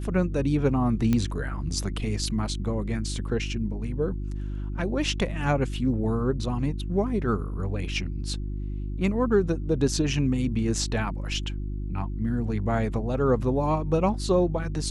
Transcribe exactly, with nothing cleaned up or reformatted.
confident that even on these grounds the case must go against a Christian believer, I wish to add a few words on its wider relations, in order that the decision may be established, not merely by the letter of the law, but also by the